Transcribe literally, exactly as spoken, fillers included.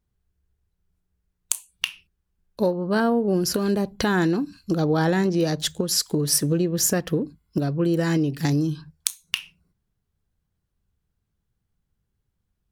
Obubaawo bunsonda ttaano nga bwa langi ya kikuusikuusi buli busatu nga buliraaniganye.